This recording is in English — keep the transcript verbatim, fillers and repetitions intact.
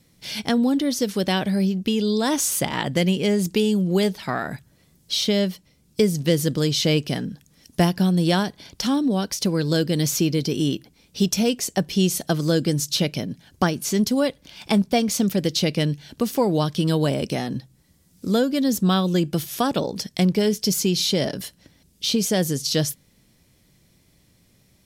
and wonders if without her he'd be less sad than he is being with her. Shiv is visibly shaken. Back on the yacht, Tom walks to where Logan is seated to eat. He takes a piece of Logan's chicken, bites into it, and thanks him for the chicken before walking away again. Logan is mildly befuddled and goes to see Shiv. She says it's just